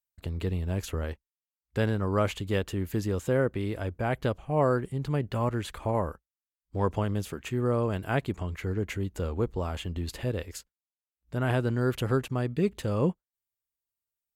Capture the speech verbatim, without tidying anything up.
and getting an x-ray. Then in a rush to get to physiotherapy, I backed up hard into my daughter's car. More appointments for chiro and acupuncture to treat the whiplash-induced headaches. Then I had the nerve to hurt my big toe